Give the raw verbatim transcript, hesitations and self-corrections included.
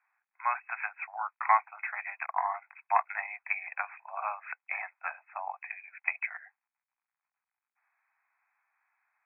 most of his work concentrated on spontaneity of love and the solitude of nature.